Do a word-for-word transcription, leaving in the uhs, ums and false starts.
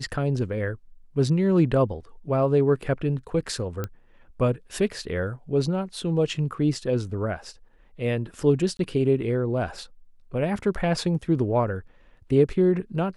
these kinds of air was nearly doubled while they were kept in quicksilver, but fixed air was not so much increased as the rest, and phlogisticated air less. But after passing through the water, they appeared not